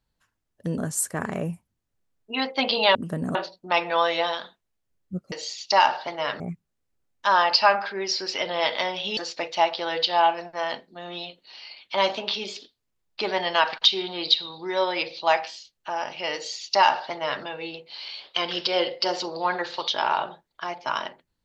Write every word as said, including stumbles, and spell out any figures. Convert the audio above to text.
in the sky. You're thinking of, Vanilla. of Magnolia, Okay. stuff in that. Uh, Tom Cruise was in it, and he did a spectacular job in that movie. And I think he's given an opportunity to really flex uh, his stuff in that movie, and he did does a wonderful job, I thought.